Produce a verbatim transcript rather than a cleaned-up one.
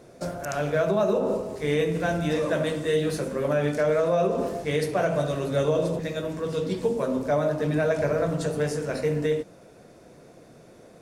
Al graduado, que entran directamente ellos al programa de beca graduado, que es para cuando los graduados tengan un prototipo, cuando acaban de terminar la carrera, muchas veces la gente